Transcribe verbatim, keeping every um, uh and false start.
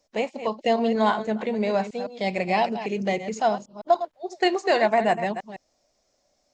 Pensa, pô, tem um menino lá, tem um primo meu, assim, que é agregado, que ele bebe, que só. Não, uns primos meus, na verdade, né?